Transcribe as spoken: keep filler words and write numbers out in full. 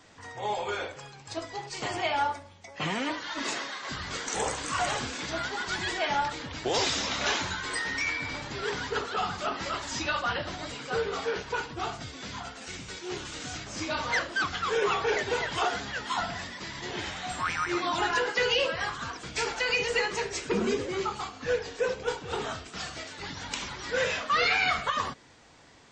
어, 왜? 젖꼭지 주세요. 뭐? 젖꼭지 주세요. 뭐? 지가 말해서 보니까. 지가 말해서 보니까. 어, 촉촉이? 촉촉이 주세요, 촉촉이.